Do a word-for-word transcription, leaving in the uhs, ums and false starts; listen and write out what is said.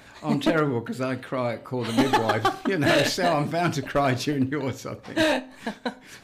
I'm terrible because I cry at Call the Midwife, you know, so I'm bound to cry during yours, I think.